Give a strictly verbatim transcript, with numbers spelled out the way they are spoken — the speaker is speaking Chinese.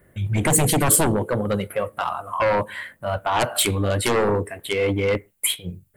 每个星期都是我跟我的女朋友打，然后呃打久了就感觉也挺